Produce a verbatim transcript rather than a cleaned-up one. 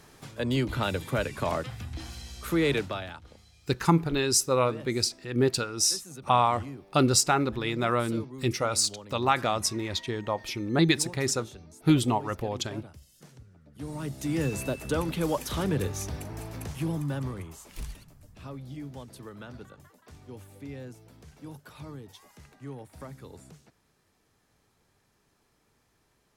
a new kind of credit card created by Apple. The companies that are the biggest emitters are, understandably, in their own interest, the laggards in E S G adoption. Maybe it's a case of who's not reporting. Your ideas that don't care what time it is. Your memories. How you want to remember them. Your fears, your courage, your freckles.